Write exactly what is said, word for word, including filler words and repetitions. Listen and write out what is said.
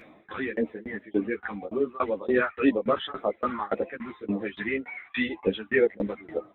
قضية إنسانية في جزيرة لامبدوزا، وضعية صعيبة برشا خاصة مع تكدس المهاجرين في جزيرة لامبدوزا.